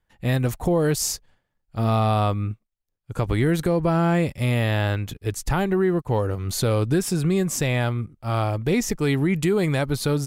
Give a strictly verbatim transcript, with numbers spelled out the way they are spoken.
And of course, um, a couple years go by and it's time to re-record them. So this is me and Sam uh, basically redoing the episodes